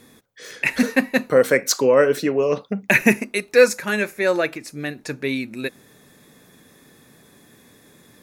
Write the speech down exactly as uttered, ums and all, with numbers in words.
perfect score, if you will. It does kind of feel like it's meant to be li-